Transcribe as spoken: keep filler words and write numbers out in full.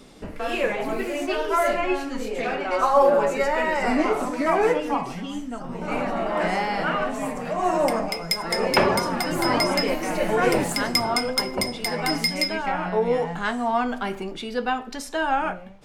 Here, anybody see Coronation Street? Oh, yeah. It's good. Hang on, I think she's about to start. Oh, hang on, I think she's about to start.